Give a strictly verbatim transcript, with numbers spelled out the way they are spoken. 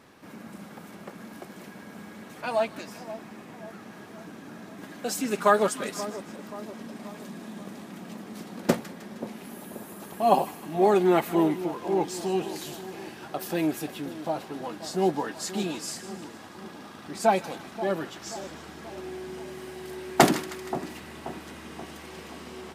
I like this. Let's see the cargo space. Oh, more than enough room for all sorts of things that you possibly want. Snowboard, skis, recycling, beverages.